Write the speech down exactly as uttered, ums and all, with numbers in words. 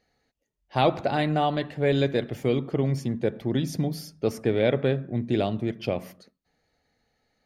Haupteinnahmequelle der Bevölkerung sind der Tourismus, das Gewerbe und die Landwirtschaft.